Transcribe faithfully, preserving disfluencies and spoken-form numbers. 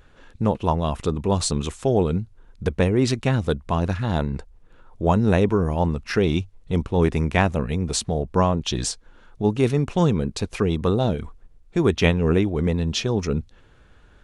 Not long after the blossoms are fallen, the berries are gathered by the hand. One labourer on the tree, employed in gathering the small branches, will give employment to three below, who are generally women and children.